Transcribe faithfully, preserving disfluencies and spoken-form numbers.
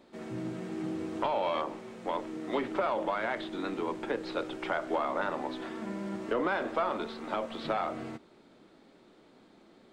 Oh, uh, well, we fell by accident into a pit set to trap wild animals. Your man found us and helped us out.